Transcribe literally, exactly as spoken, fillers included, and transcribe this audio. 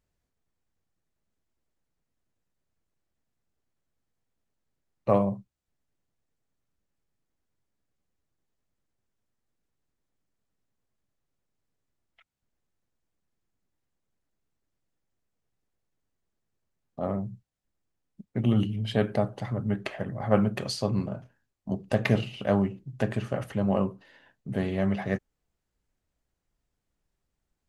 اه. اه. المشاهد بتاعت أحمد مكي حلو. أحمد مكي أصلا مبتكر قوي، مبتكر في أفلامه قوي، بيعمل حاجات.